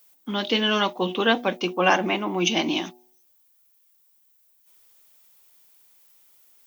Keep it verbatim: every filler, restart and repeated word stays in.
No tenen una cultura particularment homogènia.